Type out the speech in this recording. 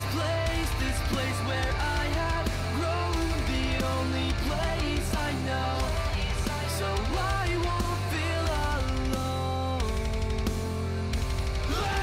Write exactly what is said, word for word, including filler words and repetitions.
Place, this place where I have grown, the only place I know, so I won't feel alone.